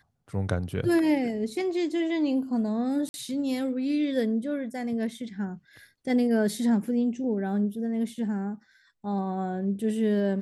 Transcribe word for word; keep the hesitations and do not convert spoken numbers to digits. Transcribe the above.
这种感觉。对，甚至就是你可能十年如一日的，你就是在那个市场，在那个市场附近住，然后你就在那个市场，嗯、就是